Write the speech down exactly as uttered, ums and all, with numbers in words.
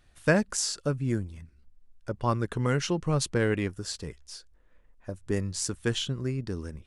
Effects of union upon the commercial prosperity of the states have been sufficiently delineated.